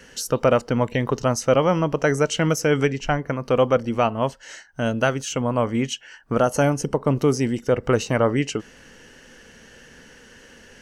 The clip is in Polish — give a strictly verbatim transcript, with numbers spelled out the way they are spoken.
stopera w tym okienku transferowym, no bo tak zaczniemy sobie wyliczankę, no to Robert Iwanow, Dawid Szymonowicz, wracający po kontuzji Wiktor Pleśnierowicz,